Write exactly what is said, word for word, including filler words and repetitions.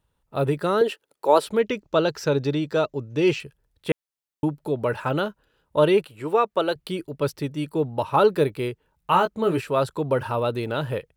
अधिकांश कॉस्मेटिक पलक सर्जरी का उद्देश्य चेहरे के रूप को बढ़ाना और एक युवा पलक की उपस्थिति को बहाल करके आत्मविश्वास को बढ़ावा देना है।